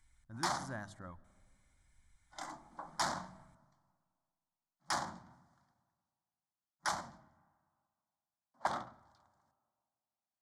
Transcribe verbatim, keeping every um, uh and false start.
And this is Astro.